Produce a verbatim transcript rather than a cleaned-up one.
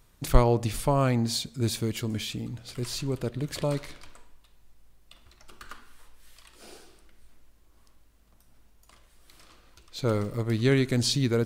file defines this virtual machine. So let's see what that looks like. So over here you can see that